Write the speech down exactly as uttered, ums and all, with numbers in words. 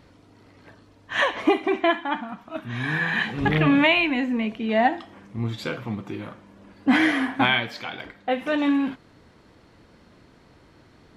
Nou, mm, mm. Gemeen is Nicky, hè? Dat moest ik zeggen van Mattea. Nee, het is kei lekker. Even een...